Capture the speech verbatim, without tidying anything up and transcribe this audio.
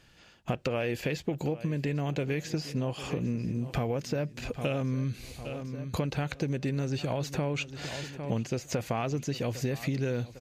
hat drei Facebook-Gruppen, in denen er unterwegs ist, noch ein paar WhatsApp-Kontakte, ähm, mit denen er sich austauscht. Und das zerfasert sich auf sehr viele